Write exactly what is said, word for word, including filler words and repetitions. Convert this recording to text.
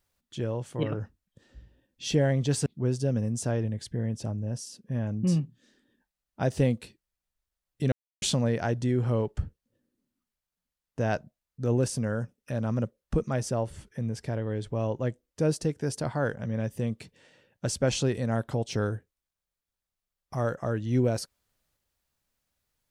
Jill, for yeah. sharing just wisdom and insight and experience on this. And mm. I think, you know, personally, I do hope that the listener, and I'm going to put myself in this category as well, like does take this to heart. I mean, I think especially in our culture, our, our U S